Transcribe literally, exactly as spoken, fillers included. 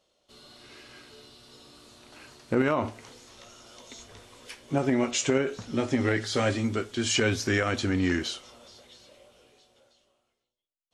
There we are. Nothing much to it, nothing very exciting, but just shows the item in use.